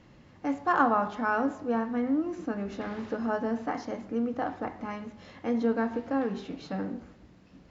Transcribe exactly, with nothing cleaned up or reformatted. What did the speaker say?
as part of our trials we are finding new solutions to hurdles such as limited flight times and geographical restrictions